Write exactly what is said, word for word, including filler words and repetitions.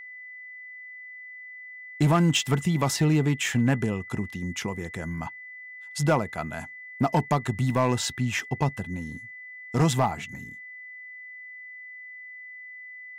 Ivan čtvrtý. Vasiljevič nebyl krutým člověkem. Zdaleka ne. Naopak býval spíš opatrný, rozvážný.